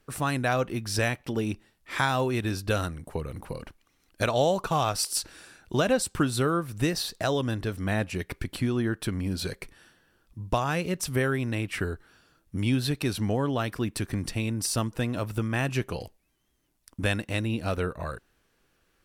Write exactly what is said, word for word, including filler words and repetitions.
find out exactly how it is done, quote unquote. At all costs, let us preserve this element of magic peculiar to music. By its very nature, music is more likely to contain something of the magical than any other art.